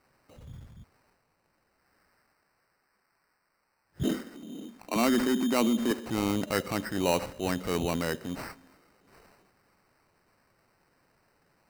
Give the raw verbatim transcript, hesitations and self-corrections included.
On August eighth, two thousand fifteen, our country lost four incredible Americans.